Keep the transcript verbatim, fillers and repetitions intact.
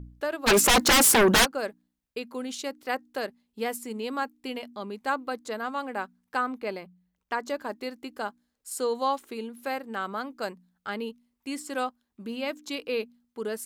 तर वर्साच्या सौदागर एकुणीशें त्र्यात्तर ह्या सिनेमांत तिणें अमिताभ बच्चना वांगडा काम केलें, ताचे खातीर तिका सवो फिल्मफेअर नामांकन आनी तिसरो बीएफजेए पुरस्कार